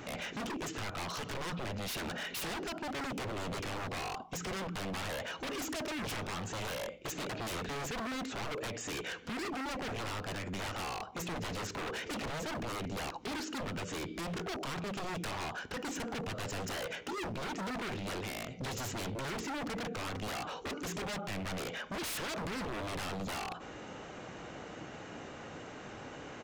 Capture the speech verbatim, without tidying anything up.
है, लेकिन इस तरह का खतरनाक मैग्नीशियम शायद आपने पहले कभी नहीं देखा होगा। इसका नाम तांबा है और इसका कई जापान से है। इसने अपने रेजर ब्लेड स्वालो एक्ट से पूरी दुनिया को हिला कर रख दिया था। इसने जजेस को एक रेजर ब्लेड दिया और उसकी मदद से पेपर को काटने के लिए कहा ताकि सबको पता चल जाए कि ये ब्लेड बिल्कुल रियल है। जजेस ने ब्लेड से वो पेपर काट दिया और इसके बाद तांबा ने वो शार्प ब्लेड मुंह में डाल दिया।